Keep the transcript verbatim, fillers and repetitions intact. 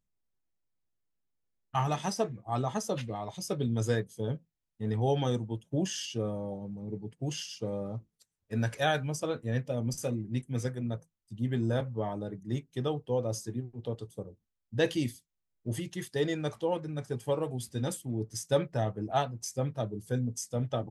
على حسب على حسب على حسب المزاج، فاهم؟ يعني هو ما يربطكوش آه، ما يربطكوش آه، انك قاعد مثلا، يعني انت مثلا ليك مزاج انك تجيب اللاب على رجليك كده وتقعد على السرير وتقعد تتفرج، ده كيف. وفي كيف تاني انك تقعد انك تتفرج وسط ناس وتستمتع بالقعده، تستمتع بالفيلم، تستمتع